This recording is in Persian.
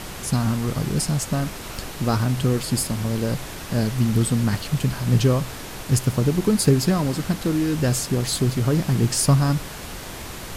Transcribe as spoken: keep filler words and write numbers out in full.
مثلا هم روی iOS هستن و همینطور سیستم حامل ویندوز و مک میتونید همه جا استفاده بکنید. سرویس های آمازون حتی روی دستیار صوتی های الکسا هم